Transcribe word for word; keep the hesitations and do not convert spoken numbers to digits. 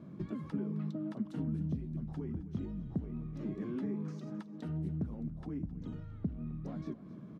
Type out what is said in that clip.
The flip, I'm too legit to quit. Hitting licks, it come quick. Watch it.